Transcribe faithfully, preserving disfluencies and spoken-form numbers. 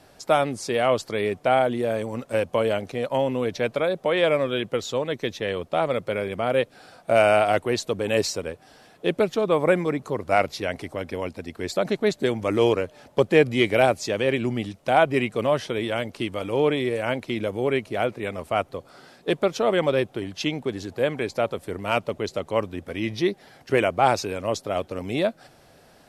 stanze, Austria, Italia e, un, e poi anche ONU eccetera, e poi erano delle persone che ci aiutavano per arrivare uh, a questo benessere. E perciò dovremmo ricordarci anche qualche volta di questo. Anche questo è un valore, poter dire grazie, avere l'umiltà di riconoscere anche i valori e anche i lavori che altri hanno fatto. E perciò abbiamo detto il cinque di settembre è stato firmato questo accordo di Parigi, cioè la base della nostra autonomia.